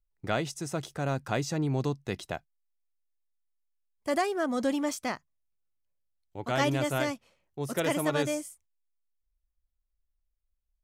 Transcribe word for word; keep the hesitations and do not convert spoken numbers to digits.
外出先から会社に戻ってきた。ただいま戻りました。おかえりなさい。お疲れ様です。